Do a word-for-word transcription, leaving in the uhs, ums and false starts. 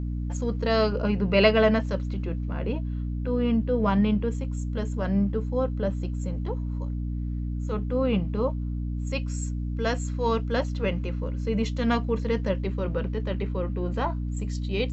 ಸೂತ್ರ ಇದು ಬೆಲೆಗಳನ್ನು ಸಬ್ಸ್ಟಿಟ್ಯೂಟ್ ಮಾಡಿ two into one into six plus one into four plus six into four. So two into six plus four plus twenty four. So ಇದಿಷ್ಟನ್ನು ಕೂಡಿಸಿದ್ರೆ thirty four ಬರುತ್ತೆ. Thirty four two Jha sixty eight.